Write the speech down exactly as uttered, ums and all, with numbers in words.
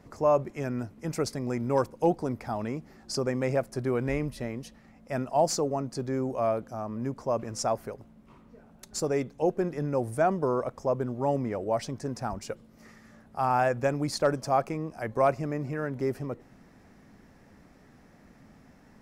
club in, interestingly, North Oakland County, so they may have to do a name change, and also wanted to do a um, new club in Southfield. So they opened in November a club in Romeo, Washington Township. Uh, then we started talking. I brought him in here and gave him a